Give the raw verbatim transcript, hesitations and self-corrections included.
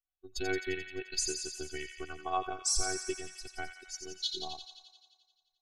Interrogating witnesses of the rape when a mob outside began to practice lynch law.